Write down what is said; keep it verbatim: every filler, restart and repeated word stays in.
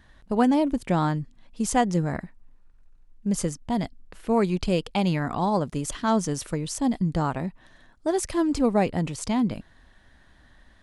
But when they had withdrawn, he said to her, "Missus Bennet, before you take any or all of these houses for your son and daughter, let us come to a right understanding."